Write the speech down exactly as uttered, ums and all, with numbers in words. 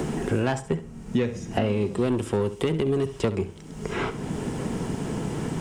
Last? Yes. I went for twenty minutes jogging.